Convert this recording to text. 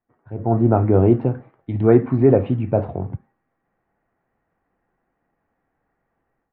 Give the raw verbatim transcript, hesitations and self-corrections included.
répondit Marguerite, il doit épouser la fille du patron.